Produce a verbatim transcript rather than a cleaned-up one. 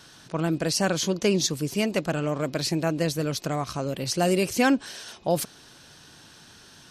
por la empresa resulte insuficiente para los representantes de los trabajadores. La dirección ofrece